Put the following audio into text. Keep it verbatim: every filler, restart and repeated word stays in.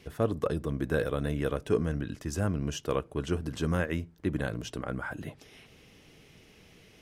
فرض أيضا بدائرة نيرة تؤمن بالالتزام المشترك والجهد الجماعي لبناء المجتمع المحلي.